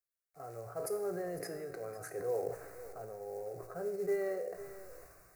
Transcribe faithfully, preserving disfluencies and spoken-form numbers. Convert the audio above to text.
あの発音が全然通じると思いますけど、あの漢字で